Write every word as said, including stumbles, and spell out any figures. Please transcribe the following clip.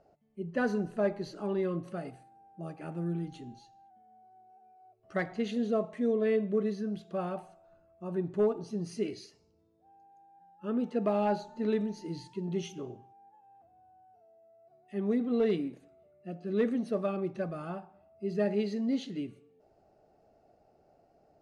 It doesn't focus only on faith like other religions. Practitioners of Pure Land Buddhism's path of importance insist Amitabha's deliverance is conditional, and we believe that deliverance of Amitabha is at his initiative.